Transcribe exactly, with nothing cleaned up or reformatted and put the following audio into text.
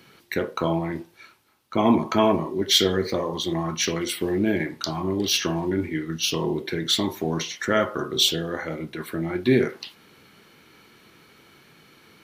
kept calling Kama, Kama, which Sarah thought was an odd choice for a name. Kama was strong and huge, so it would take some force to trap her, but Sarah had a different idea.